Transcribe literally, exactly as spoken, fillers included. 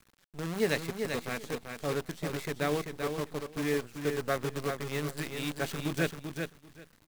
No nie da się, nie da się. Teoretycznie by się dało, tylko kosztuje wtedy bardzo dużo pieniędzy i naszych budżetów.